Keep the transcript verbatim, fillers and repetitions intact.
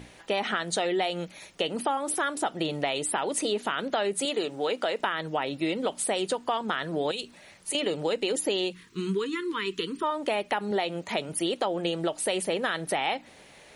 嘅限聚令，警方三十年嚟首次反對支聯會舉辦維園六四燭光晚會。支聯會表示唔會因為警方嘅禁令停止悼念六四死難者。